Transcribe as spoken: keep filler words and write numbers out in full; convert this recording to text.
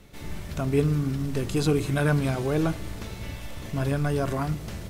También de aquí es originaria mi abuela, Mariana Yarruán.